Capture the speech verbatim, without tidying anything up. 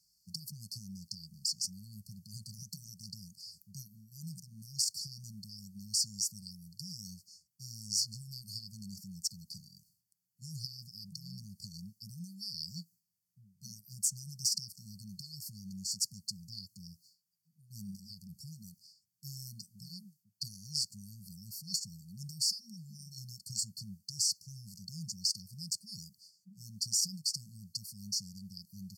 definitely can make diagnoses, and I don't want to put a blanket out there that they don't. But one of the most common diagnoses that I would give is you're not having anything that's going to kill you. You have abdominal pain. I don't know why, but it's none of the stuff that you're going to die from, and you should speak to your doctor when you have an appointment. And that does grow very frustrating. I mean, there's some reward in it because you can disprove the dangerous stuff, and that's great. And to some extent, you're differentiating that undifferentiated